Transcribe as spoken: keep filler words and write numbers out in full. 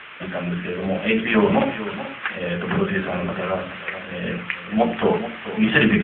なんですけれども、エイチビーオー の、えー、とプロデューサーの方が、えー、もっと見せるべき